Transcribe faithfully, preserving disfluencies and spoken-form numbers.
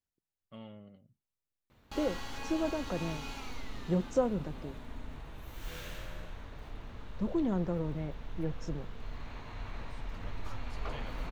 うん。で、普通はなんかね、よっつあるんだってよ。どこにあるんだろうね、よっつも。ちょっと待って、か考えながら